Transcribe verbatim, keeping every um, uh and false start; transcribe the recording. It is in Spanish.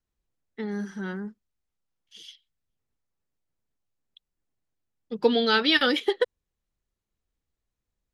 Ajá. Como un avión.